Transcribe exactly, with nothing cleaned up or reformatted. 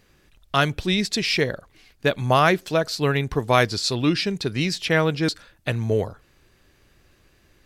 I'm pleased to share that MyFlex Learning provides a solution to these challenges and more.